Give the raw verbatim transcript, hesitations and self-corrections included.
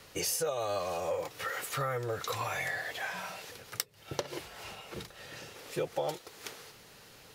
So, prime required. Fuel pump.